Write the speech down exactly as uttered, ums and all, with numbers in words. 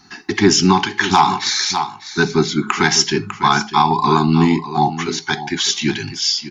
It is not a class that was requested by our alumni or prospective students.